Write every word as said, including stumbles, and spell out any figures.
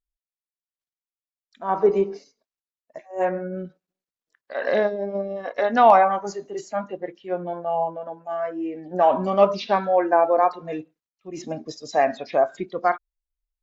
Ah, vedi, ehm, eh, eh, no, è una cosa interessante perché io non ho, non ho mai, no, non ho, diciamo, lavorato nel turismo in questo senso, cioè affitto parchi